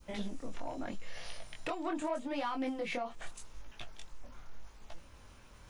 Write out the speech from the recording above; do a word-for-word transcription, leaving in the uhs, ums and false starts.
It doesn't report me. Don't run towards me, I'm in the shop.